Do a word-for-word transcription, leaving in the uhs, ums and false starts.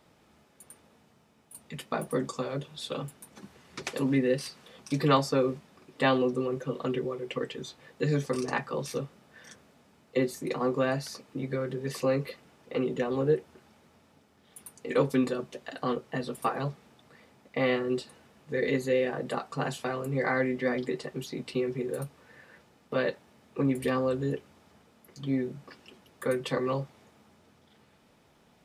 It's by BirdCloud, so it'll be this. You can also download the one called Underwater Torches. This is for Mac also. It's the On Glass. You go to this link and you download it. It opens up on, as a file, and there is a uh, .class file in here. I already dragged it to M C T M P though. But when you've downloaded it, you go to terminal,